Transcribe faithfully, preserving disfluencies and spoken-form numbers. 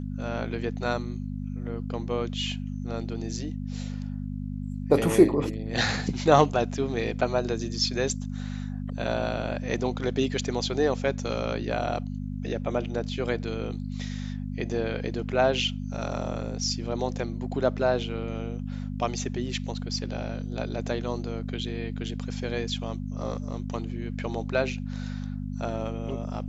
euh, le Vietnam, le Cambodge, l'Indonésie. T'as tout fait, quoi. Et- Non, pas tout, mais pas mal d'Asie du Sud-Est. Euh, et donc les pays que je t'ai mentionnés, en fait, euh, il y a, il y a pas mal de nature et de, et de, et de plages. Euh, si vraiment t'aimes beaucoup la plage, euh, parmi ces pays, je pense que c'est la, la- la Thaïlande que j'ai que j'ai préférée sur un, un- un point de vue purement plage. Euh,